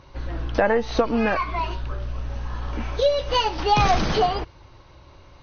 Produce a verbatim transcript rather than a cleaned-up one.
That is something that... You did this, kid.